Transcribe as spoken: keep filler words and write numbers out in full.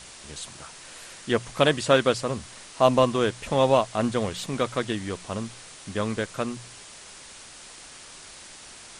하겠습니다. 이어 북한의 미사일 발사는 한반도의 평화와 안정을 심각하게 위협하는 명백한